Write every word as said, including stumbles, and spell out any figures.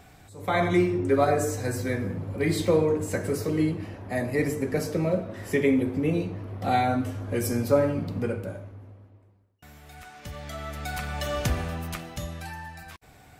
So finally, device has been restored successfully, and here is the customer sitting with me and is enjoying the repair.